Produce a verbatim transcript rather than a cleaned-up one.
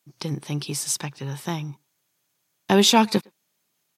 didn't think he suspected a thing. I was shocked to